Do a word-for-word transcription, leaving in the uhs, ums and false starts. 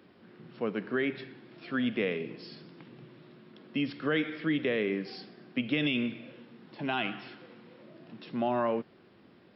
for the great three days. These great three days beginning tonight and tomorrow